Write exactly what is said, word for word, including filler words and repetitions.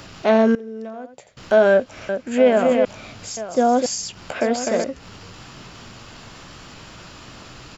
am not a real salesperson.